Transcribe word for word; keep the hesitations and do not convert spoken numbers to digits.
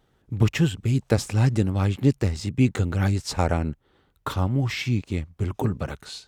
بہٕ چھس بیٚیہ تسلا دنہٕ واجِنہِ تہذیبی گنگرایہ ژھاران، خاموشی کینٛہہ بالکل برعکس۔